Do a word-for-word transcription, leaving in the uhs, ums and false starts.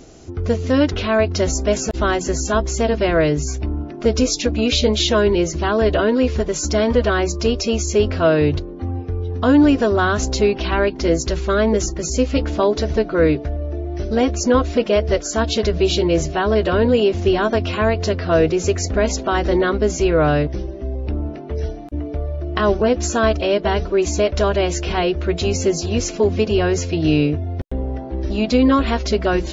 The third character specifies a subset of errors. The distribution shown is valid only for the standardized D T C code. Only the last two characters define the specific fault of the group. Let's not forget that such a division is valid only if the other character code is expressed by the number zero. Our website airbag reset dot S K produces useful videos for you. You do not have to go